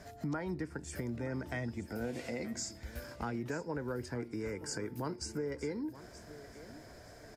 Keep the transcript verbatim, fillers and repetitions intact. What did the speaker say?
Main difference between them and your bird eggs, uh, you don't want to rotate the eggs. So once they're in,